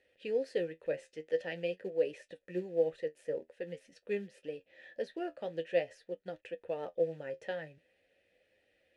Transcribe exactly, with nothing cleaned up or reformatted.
He also requested that I make a waist of blue-watered silk for Missus Grimsley, as work on the dress would not require all my time.